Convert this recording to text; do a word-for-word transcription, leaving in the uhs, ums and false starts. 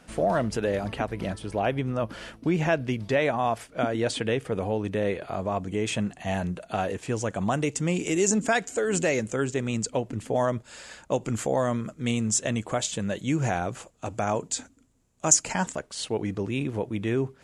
forum today on Catholic Answers Live, even though we had the day off uh, yesterday for the Holy Day of Obligation, and uh, it feels like a Monday to me. It is, in fact, Thursday, and Thursday means open forum. Open forum means any question that you have about us Catholics, what we believe, what we do.